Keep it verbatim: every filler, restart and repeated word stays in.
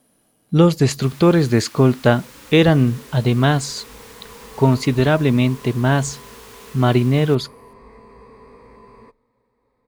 Los destructores de escolta eran, además, considerablemente más marineros